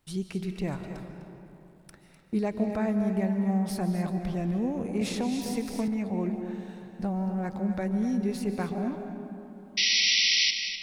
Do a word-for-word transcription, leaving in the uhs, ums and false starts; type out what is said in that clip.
musique et du théâtre. Il accompagne également sa mère au piano et chante ses premiers rôles dans la compagnie de ses parents